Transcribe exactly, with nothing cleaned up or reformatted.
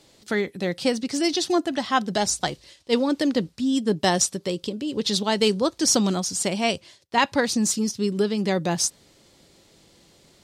for their kids because they just want them to have the best life. They want them to be the best that they can be, which is why they look to someone else and say, hey, that person seems to be living their best.